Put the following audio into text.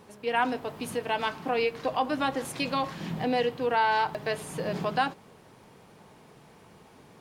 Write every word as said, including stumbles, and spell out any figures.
Zbieramy podpisy w ramach projektu obywatelskiego Emerytura bez podatku.